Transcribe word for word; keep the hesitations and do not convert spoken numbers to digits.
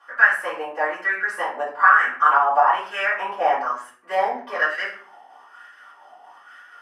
by saving thirty-three percent with Prime on all body care and candles. Then get a fifty